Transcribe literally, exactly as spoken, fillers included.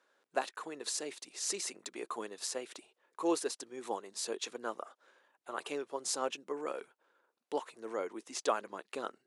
That coin of safety, ceasing to be a coin of safety, caused us to move on in search of another, and I came upon Sergeant Barreau, blocking the road with his dynamite gun,